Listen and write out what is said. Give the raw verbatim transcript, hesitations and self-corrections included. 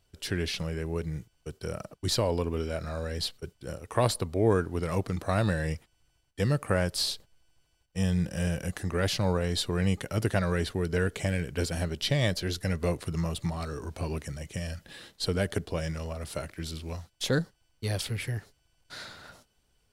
traditionally they wouldn't. But uh, we saw a little bit of that in our race. But uh, across the board with an open primary, Democrats in a, a congressional race or any other kind of race where their candidate doesn't have a chance, they're just going to vote for the most moderate Republican they can. So that could play into a lot of factors as well. Sure. Yeah, for sure.